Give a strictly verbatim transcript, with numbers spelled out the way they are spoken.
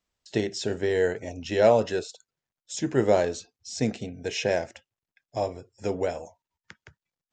State surveyor and geologist supervise sinking the shaft of the well.